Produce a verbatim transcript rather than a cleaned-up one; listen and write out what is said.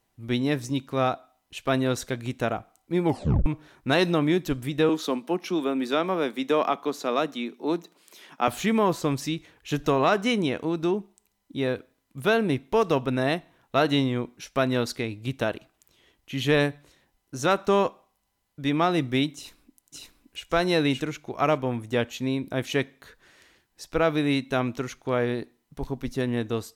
by nevznikla španielská gitara. Mimochodom, na jednom YouTube videu som počul veľmi zaujímavé video, ako sa ladí úd a všimol som si, že to ladenie údu je veľmi podobné ladeniu španielskej gitary. Čiže za to by mali byť Španieli trošku Arabom vďační, aj však spravili tam trošku aj pochopiteľne dosť